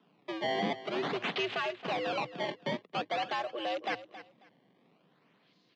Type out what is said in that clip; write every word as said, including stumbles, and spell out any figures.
Sixty five पत्रकार उलयतात.